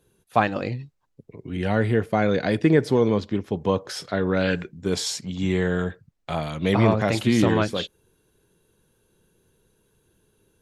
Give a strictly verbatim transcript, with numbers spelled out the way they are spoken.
Finally. We are here finally. I think it's one of the most beautiful books I read this year, uh, maybe oh, in the past few years. So much. Like